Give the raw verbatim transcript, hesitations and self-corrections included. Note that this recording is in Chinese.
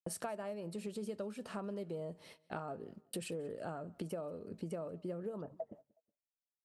skydiving， 就是这些都是他们那边啊、呃，就是啊、呃、比较比较比较热门的。